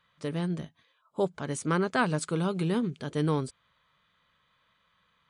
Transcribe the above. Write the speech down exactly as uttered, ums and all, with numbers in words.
återvände hoppades man att alla skulle ha glömt att det någonsin